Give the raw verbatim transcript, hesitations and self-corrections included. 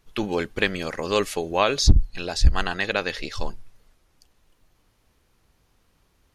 Obtuvo el Premio Rodolfo Walsh en la Semana Negra de Gijón.